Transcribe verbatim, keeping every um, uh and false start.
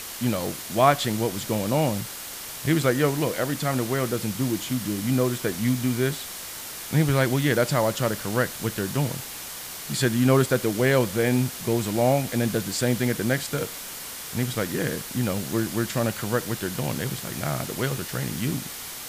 you know, watching what was going on. He was like, yo, look, every time the whale doesn't do what you do, you notice that you do this? And he was like, well, yeah, that's how I try to correct what they're doing. He said, do you notice that the whale then goes along and then does the same thing at the next step? And he was like, yeah, you know, we're, we're trying to correct what they're doing. They was like, nah, the whales are training you.